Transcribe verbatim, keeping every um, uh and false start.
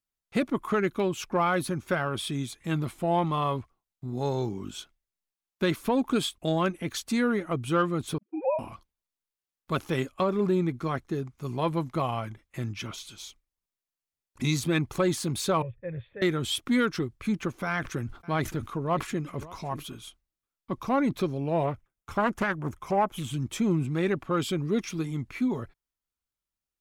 hypocritical scribes and Pharisees in the form of woes. They focused on exterior observance of the law, but they utterly neglected the love of God and justice. These men placed themselves in a state of spiritual putrefaction like the corruption of corpses. According to the law, contact with corpses and tombs made a person ritually impure.